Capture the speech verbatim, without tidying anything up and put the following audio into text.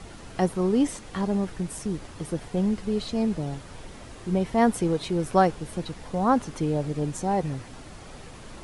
As the least atom of conceit is a thing to be ashamed of, you may fancy what she was like with such a quantity of it inside her.